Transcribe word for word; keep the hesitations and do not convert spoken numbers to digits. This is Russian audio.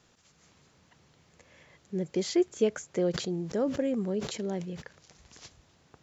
напиши текст ты очень добрый мой человек